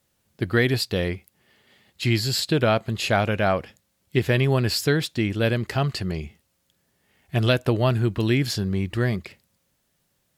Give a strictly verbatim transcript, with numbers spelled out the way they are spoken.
The greatest day, Jesus stood up and shouted out, "If anyone is thirsty, let him come to me, and let the one who believes in me drink.